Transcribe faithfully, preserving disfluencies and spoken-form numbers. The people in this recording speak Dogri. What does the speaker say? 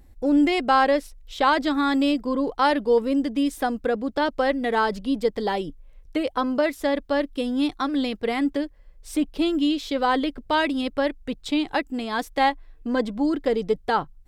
उं'दे बारस शाहजहां ने गुरु हरगोविंद दी संप्रभुता पर नराजगी जतलाई ते अम्बरसर पर केइयें हमलें परैंत्त सिखें गी शिवालिक प्हाड़ियें पर पिच्छें हटने आस्तै मजबूर करी दित्ता।